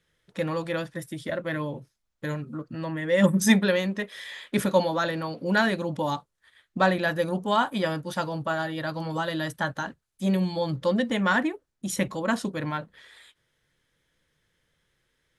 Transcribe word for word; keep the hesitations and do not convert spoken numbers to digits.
que no lo quiero desprestigiar, pero, pero no no me veo simplemente. Y fue como, vale, no, una de grupo A. Vale, y las de grupo A, y ya me puse a comparar y era como, vale, la estatal tiene un montón de temario y se cobra súper mal.